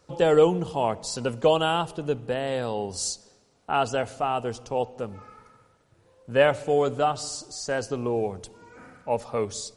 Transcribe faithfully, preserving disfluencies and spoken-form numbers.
their own hearts and have gone after the Baals as their fathers taught them. Therefore, thus says the Lord of hosts,